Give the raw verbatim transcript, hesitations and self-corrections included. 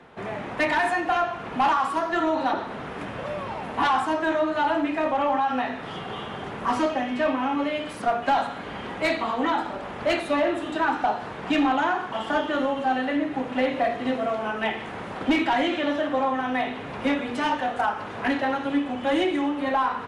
ते काय सांगतात मला असाध्य रोग झाला, हा असाध्य रोग झाला मी काय बरं होणार नाही असं त्यांच्या मनामध्ये एक श्रद्धा असते, एक भावना असतात, एक स्वयंसूचना असतात की मला असाध्य रोग झालेले मी कुठल्याही पॅटीने बरं होणार नाही, मी काही केलं तरी बरं होणार नाही हे विचार करतात आणि त्यांना तुम्ही कुठेही घेऊन गेला